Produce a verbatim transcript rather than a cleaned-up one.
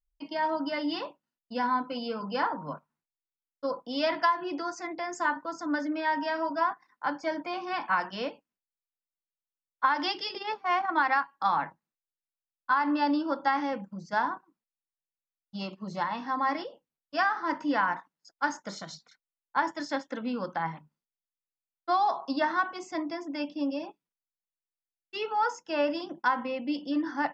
क्या हो गया ये, यहाँ पे ये हो गया वर्ब। तो ईयर का भी दो सेंटेंस आपको समझ में आ गया होगा। अब चलते हैं आगे। आगे के लिए है हमारा आर्म। आर्म यानी होता है भुजा, ये भुजाएं हमारी, या हथियार, अस्त्र शस्त्र, अस्त्र शस्त्र भी होता है। तो यहाँ पे सेंटेंस देखेंगे, she was carrying a baby in her